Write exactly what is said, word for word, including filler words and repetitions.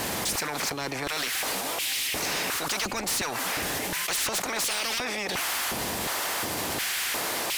Você não vai nada e vir ali. O que que aconteceu? As pessoas começaram a vir.